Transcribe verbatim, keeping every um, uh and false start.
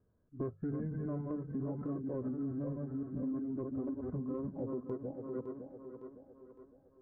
The series number kilometers are original with number production run of